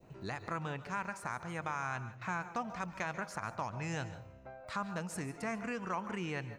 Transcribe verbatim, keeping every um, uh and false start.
และประเมินค่ารักษาพยาบาลหากต้องทำการรักษาต่อเนื่องทำหนังสือแจ้งเรื่องร้องเรียน